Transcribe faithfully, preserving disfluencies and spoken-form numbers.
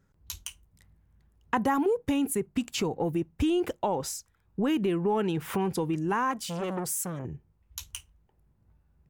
Adamu paints a picture of a pink horse wey dey run in front of a large yellow sun.